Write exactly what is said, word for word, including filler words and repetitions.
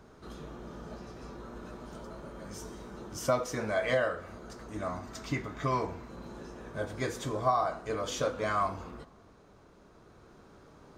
It sucks in the air, you know, to keep it cool. And if it gets too hot, it'll shut down.